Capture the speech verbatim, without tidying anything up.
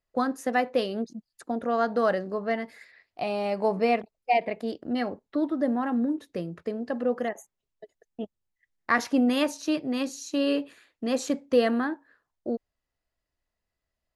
Quanto você vai ter entidades controladoras, governa eh, governo, etcétera, que, meu, tudo demora muito tempo, tem muita burocracia, tipo assim, acho que neste neste neste tema, o